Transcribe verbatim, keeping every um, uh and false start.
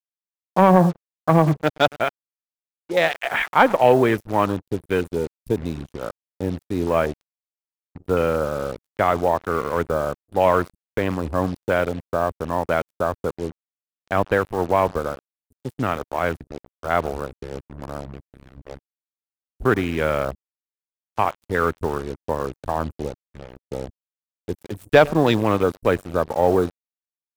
Oh, oh. Yeah, I've always wanted to visit Tunisia and see, like, the Skywalker or the Lars family homestead and stuff and all that stuff that was out there for a while, but uh, it's not advisable to travel right there from what I understand. But pretty uh, hot territory as far as conflict goes. So it's, it's definitely one of those places I've always